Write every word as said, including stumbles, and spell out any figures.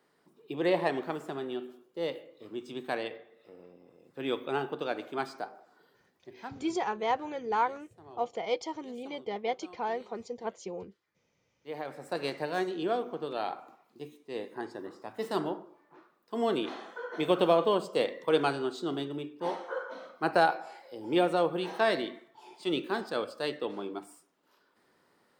イブレハイム神様によって導かれ、取り行うことができました。Diese Erwerbungen lagen auf der älteren Linie der vertikalen Konzentration. 礼拝を捧げ、互いに祝うことができて感謝でした。今朝も共に御言葉を通してこれまでの主の恵みとまた御業を振り返り、主に感謝をしたいと思います。